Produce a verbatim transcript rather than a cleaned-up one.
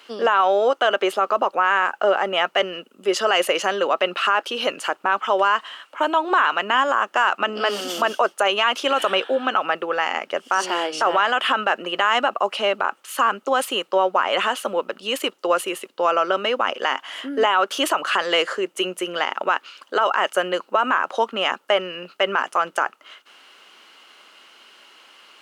แล้วเตอร์ปิสเราก็บอกว่าเอออันเนี้ยเป็น visualization หรือว่าเป็นภาพที่เห็นชัดมากเพราะว่าเพราะน้องหมามันน่ารักอ่ะมันมันมันอดใจยากที่เราจะไม่อุ้มมันออกมาดูแลเก็ทป่ะแต่ว่าเราทำแบบนี้ได้แบบโอเคแบบสามตัวสี่ตัวไหวถ้าสมมุติแบบยี่สิบตัวสี่สิบตัวเราเริ่มไม่ไหวแล้วแล้วที่สำคัญเลยคือจริงๆแล้วอ่ะเราอาจจะนึกว่าหมาพวกเนี้ยเป็นเป็นหมาจรจัด